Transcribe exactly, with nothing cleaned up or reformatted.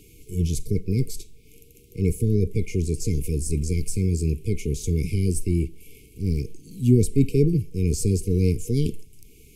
You just click next, and you follow the pictures itself. It's the exact same as in the pictures. So it has the uh, U S B cable, and it says to lay it flat.